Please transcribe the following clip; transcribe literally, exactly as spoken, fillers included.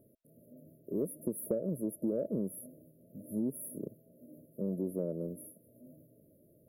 Estes são os espiões? Disse um dos homens.